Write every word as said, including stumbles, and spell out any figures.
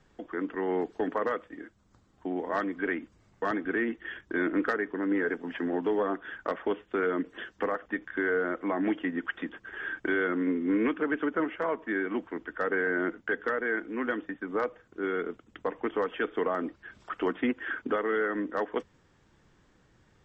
Pentru comparație cu ani grei, cu ani grei în care economia Republicii Moldova a fost practic la muchii de cuțit. Nu trebuie să uităm și alte lucruri pe care, pe care nu le-am sesizat pe parcursul acestor ani cu toții, dar au fost